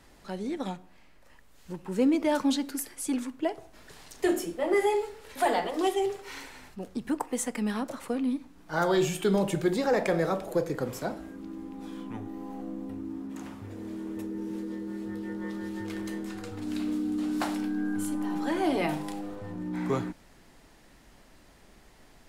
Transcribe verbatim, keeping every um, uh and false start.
À vivre. Vous pouvez m'aider à ranger tout ça, s'il vous plaît? Tout de suite, mademoiselle. Voilà, mademoiselle. Bon, il peut couper sa caméra parfois, lui? Ah ouais, justement, tu peux dire à la caméra pourquoi t'es comme ça? Non. C'est pas vrai. Quoi?